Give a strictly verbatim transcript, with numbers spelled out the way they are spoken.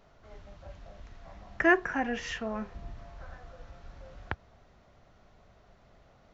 как хорошо